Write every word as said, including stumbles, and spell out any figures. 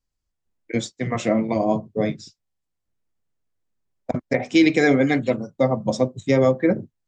مية وستين ما شاء الله، اه كويس. طب تحكي لي كده، بما انك جربتها اتبسطت فيها بقى وكده.